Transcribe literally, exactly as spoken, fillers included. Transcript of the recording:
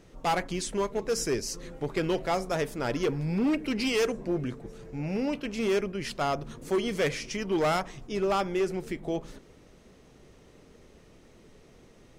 para que isso não acontecesse, porque no caso da refinaria, muito dinheiro público, muito dinheiro do Estado foi investido lá e lá mesmo ficou